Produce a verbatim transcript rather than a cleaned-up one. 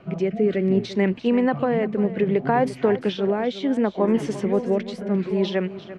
где-то ироничны. Именно поэтому привлекают столько желающих знакомиться с его творчеством ближе.